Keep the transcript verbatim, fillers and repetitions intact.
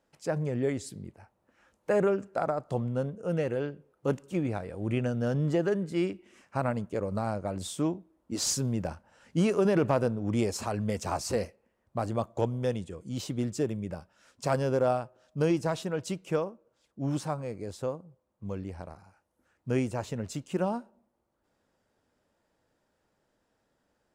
쫙 열려 있습니다. 때를 따라 돕는 은혜를 얻기 위하여 우리는 언제든지 하나님께로 나아갈 수 있습니다. 이 은혜를 받은 우리의 삶의 자세, 마지막 권면이죠. 이십일 절입니다. 자녀들아, 너희 자신을 지켜 우상에게서 멀리하라. 너희 자신을 지키라.